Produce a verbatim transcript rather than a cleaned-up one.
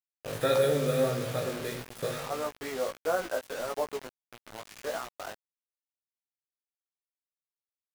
بتاع تقريبا اللي انا عند حرم بيه صح؟ حرم بيه ده انا برضه من عشاق